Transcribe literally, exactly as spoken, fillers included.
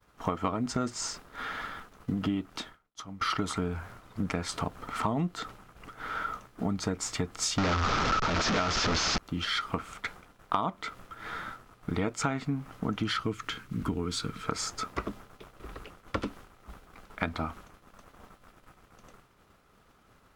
Preferences, geht zum Schlüssel Desktop Found und setzt jetzt hier als erstes die Schriftart, Leerzeichen und die Schriftgröße fest. Enter.